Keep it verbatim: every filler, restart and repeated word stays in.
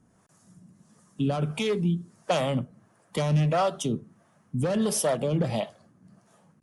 ਲੜਕੇ ਦੀ ਭੈਣ ਕੈਨੇਡਾ ਚ ਵੈਲ ਸੈਟਲਡ ਹੈ